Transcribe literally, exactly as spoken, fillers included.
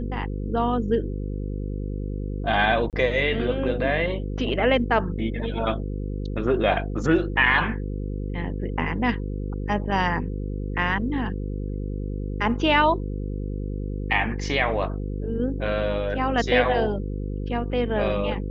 Dạ, do dự. À ok, được được Ừm, đấy. chị đã lên tầm. Thì ờ, dự à, dự án. À, dự án à? À là án à? Án treo. Án treo à? Ừ, Ờ, treo là tr. treo. Treo tr ờ, nha.